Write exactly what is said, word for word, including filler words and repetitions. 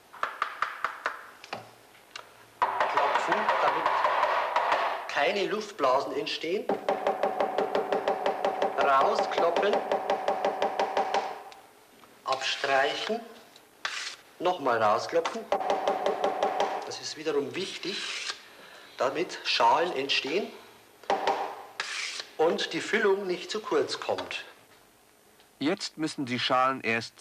Klopfen, damit keine Luftblasen entstehen. Rauskloppen. Abstreichen. Nochmal rausklopfen. Das ist wiederum wichtig, damit Schalen entstehen und die Füllung nicht zu kurz kommt. Jetzt müssen die Schalen erst